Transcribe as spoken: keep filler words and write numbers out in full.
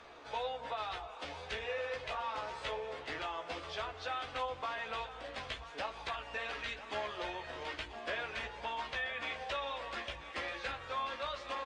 Bomba, che paso, y la muchacha no bailó, la falta el ritmo loco, el ritmo merito, que ya todos lo